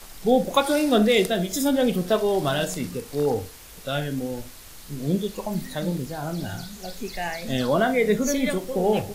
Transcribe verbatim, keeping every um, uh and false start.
뭐 복합적인 건데 일단 위치 선정이 좋다고 말할 수 있겠고, 그 다음에 뭐 운도 조금 작용되지 않았나. 네, 워낙에 이제 흐름이 좋고